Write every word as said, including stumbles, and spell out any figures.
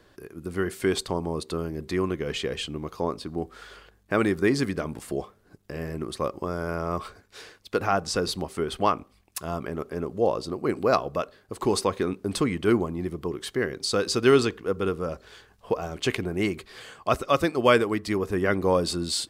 The very first time I was doing a deal negotiation, and my client said, well, how many of these have you done before? And it was like, well, it's a bit hard to say this is my first one. Um, and, and it was, and it went well. But of course, like until you do one, you never build experience. So so there is a, a bit of a uh, chicken and egg. I, th- I think the way that we deal with our young guys is